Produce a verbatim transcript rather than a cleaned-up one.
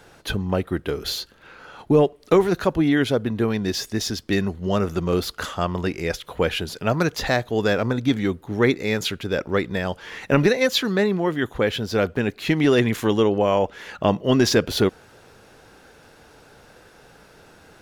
to microdose? Well, over the couple years I've been doing this, this has been one of the most commonly asked questions, and I'm going to tackle that. I'm going to give you a great answer to that right now, and I'm going to answer many more of your questions that I've been accumulating for a little while um, on this episode.